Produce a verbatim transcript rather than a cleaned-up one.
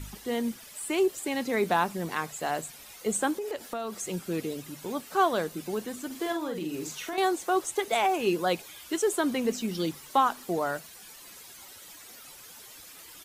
Often, safe sanitary bathroom access is something that folks, including people of color, people with disabilities, trans folks today, like, this is something that's usually fought for